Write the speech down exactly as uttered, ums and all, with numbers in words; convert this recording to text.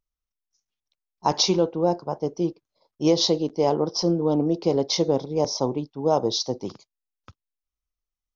Atxilotuak, batetik, ihes egitea lortzen duen Mikel Etxeberria zauritua, bestetik.